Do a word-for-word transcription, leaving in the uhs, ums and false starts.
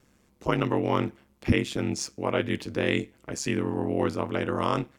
Point number one, patience. What I do today, I see the rewards of later on.